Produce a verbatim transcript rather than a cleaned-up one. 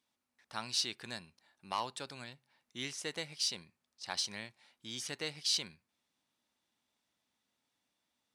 당시 그는 마오쩌둥을 일 세대 핵심, 자신을 이 세대 핵심,